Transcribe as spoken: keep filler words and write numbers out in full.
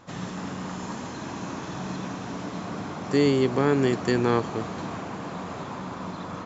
ты ебаный ты нахуй